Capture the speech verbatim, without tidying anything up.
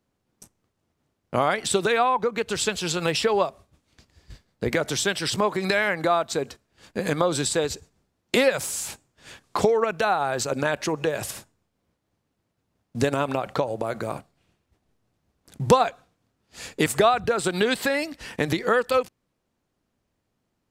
All right, so they all go get their censers and they show up. They got their censer smoking there, and God said, and Moses says, if Korah dies a natural death, then I'm not called by God. But if God does a new thing and the earth opens,